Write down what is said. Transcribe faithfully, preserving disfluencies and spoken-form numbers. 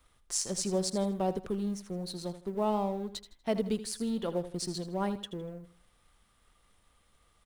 as he was known by the police forces of the world, had a big suite of offices in Whitehall.